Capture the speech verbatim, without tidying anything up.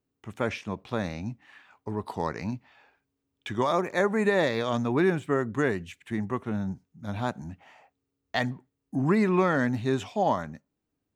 professional playing or recording, to go out every day on the Williamsburg Bridge between Brooklyn and Manhattan and relearn his horn